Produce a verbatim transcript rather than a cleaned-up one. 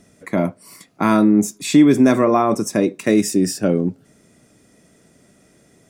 and she was never allowed to take cases home.